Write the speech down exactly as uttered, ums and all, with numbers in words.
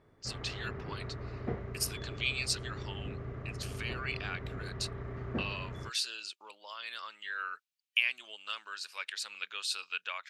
So to your point, it's the convenience of your home. It's very accurate uh, versus relying on your annual numbers. If like you're someone that goes to the doctor